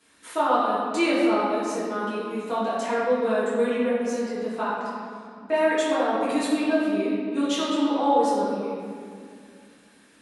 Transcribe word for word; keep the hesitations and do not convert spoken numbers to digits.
"Father, dear father," said Maggie, who thought that terrible word really represented the fact, "bear it well, because we love you. Your children will always love you."